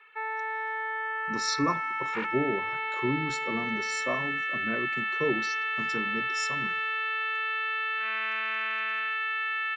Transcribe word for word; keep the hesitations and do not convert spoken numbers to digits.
The sloop of war cruised along the South American coast until mid-summer.